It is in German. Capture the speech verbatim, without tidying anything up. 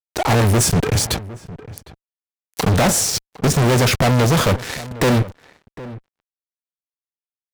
allwissend ist. Und das ist eine sehr, sehr spannende Sache, denn